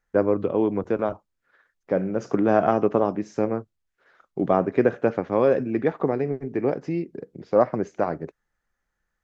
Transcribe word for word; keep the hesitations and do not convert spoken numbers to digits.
ده برضو أول ما طلع كان الناس كلها قاعدة طالعة بيه السما، وبعد كده اختفى. فهو اللي بيحكم عليه من دلوقتي بصراحة مستعجل.